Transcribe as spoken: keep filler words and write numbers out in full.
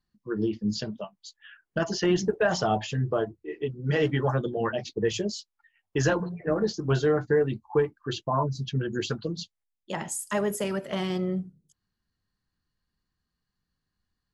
relief in symptoms. Not to say it's the best option, but it, it may be one of the more expeditious. Is that what you noticed? Was there a fairly quick response in terms of your symptoms? Yes, I would say within